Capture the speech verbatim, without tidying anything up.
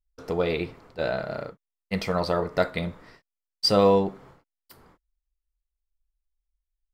the way the internals are with Duck Game. So